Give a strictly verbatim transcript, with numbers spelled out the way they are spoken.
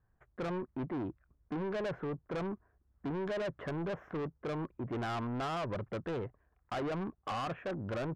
सूत्रम् इति पिङ्गलसूत्रं पिङ्गलछन्दस्सूत्रम् इति नाम्ना वर्तते। अयम् आर्षग्रन्थः